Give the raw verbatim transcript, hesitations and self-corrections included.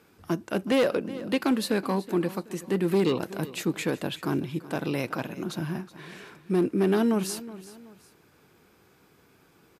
Att, att det, det kan du söka upp om det faktiskt det du vill, att, att sjuksköterskan hittar läkaren och så här. Men, men annars